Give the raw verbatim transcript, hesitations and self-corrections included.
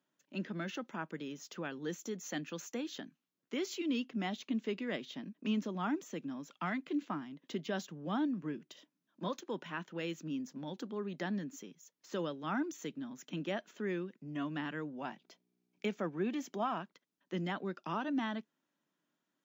in commercial properties to our listed central station. This unique mesh configuration means alarm signals aren't confined to just one route. Multiple pathways means multiple redundancies, so alarm signals can get through no matter what. If a route is blocked, the network automatically